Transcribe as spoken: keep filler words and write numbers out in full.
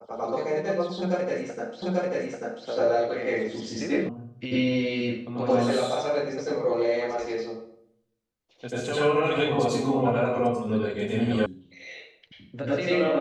Porque pues, son capitalistas, pues, son capitalistas, pues, o sea, hay que subsistir, ¿no? Y pues, pues se la pasa metiéndose en problemas y eso. Este chavo no es como así como Maradona, ¿no? De que tiene millones. Pues sí, no,